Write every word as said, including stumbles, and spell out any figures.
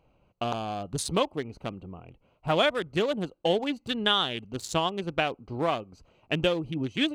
Uh, the smoke rings come to mind. However, Dylan has always denied the song is about drugs, and though he was using